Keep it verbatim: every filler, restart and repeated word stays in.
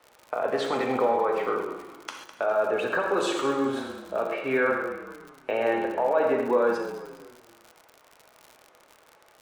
Uh, this one didn't go all the way through. Uh, there's a couple of screws up here, and all I did was